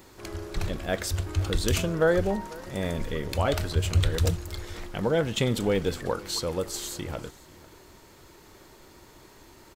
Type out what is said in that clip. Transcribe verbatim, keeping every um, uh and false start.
an X position variable and a Y position variable. And we're going to have to change the way this works. So let's see how this